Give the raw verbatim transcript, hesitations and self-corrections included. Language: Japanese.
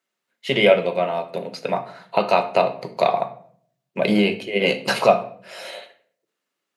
種類あるのかなと思ってて、ま、博多とか、ま、家系とか